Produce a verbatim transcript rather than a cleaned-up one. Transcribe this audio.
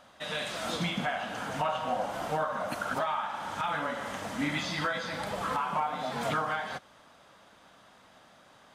Sweet Pet, Muscle, Orca, Ride, Hobbyweight, B B C Racing, Hot Bodies, Duramax.